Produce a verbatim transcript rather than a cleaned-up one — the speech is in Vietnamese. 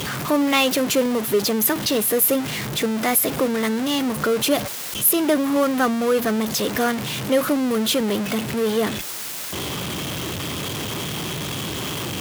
Hôm nay trong chuyên mục về chăm sóc trẻ sơ sinh, chúng ta sẽ cùng lắng nghe một câu chuyện. Xin đừng hôn vào môi và mặt trẻ con nếu không muốn chuyển bệnh tật nguy hiểm.